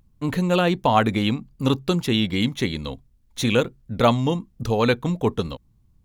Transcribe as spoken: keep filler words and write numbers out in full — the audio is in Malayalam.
സംഘങ്ങളായി പാടുകയും നൃത്തം ചെയ്യുകയും ചെയ്യുന്നു, ചിലർ ഡ്രമ്മും ധോലക്കും കൊട്ടുന്നു.